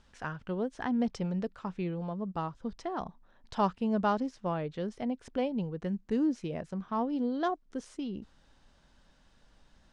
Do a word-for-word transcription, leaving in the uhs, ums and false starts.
Afterwards, I met him in the coffee room of a Bath hotel, talking about his voyages and explaining with enthusiasm how he loved the sea.